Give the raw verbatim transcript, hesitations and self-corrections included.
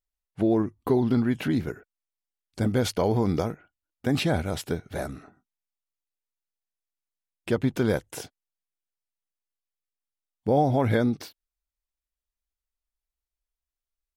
Vår golden retriever. Den bästa av hundar. Den käraste vän. Kapitel ett. Vad har hänt?